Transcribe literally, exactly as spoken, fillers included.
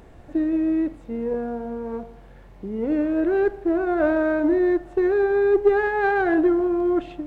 Дитя, єретенице ділюща,